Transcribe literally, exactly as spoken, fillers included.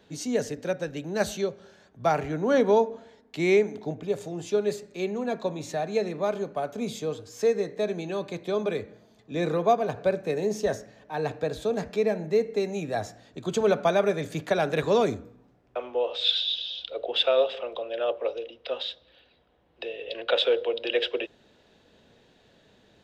policía. Se trata de Ignacio Barrio Nuevo, que cumplía funciones en una comisaría de Barrio Patricios. Se determinó que este hombre le robaba las pertenencias a las personas que eran detenidas. Escuchemos la palabra del fiscal Andrés Godoy. Ambos acusados fueron condenados por los delitos, de, en el caso del, del ex policía.